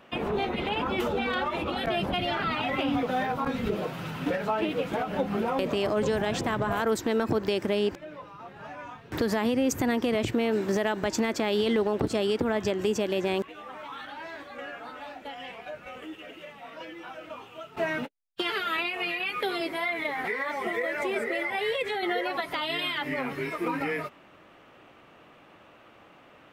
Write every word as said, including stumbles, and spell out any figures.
इसमें मिले जिसमें आप वीडियो देखकर यहाँ आए थे और जो रश था बाहर उसमें मैं खुद देख रही थी। तो जाहिर है इस तरह के रश में ज़रा बचना चाहिए, लोगों को चाहिए थोड़ा जल्दी चले जाएं। यहाँ आए हुए हैं तो इधर आपको कोई चीज़ मिल रही है जो इन्होंने बताया है आपको?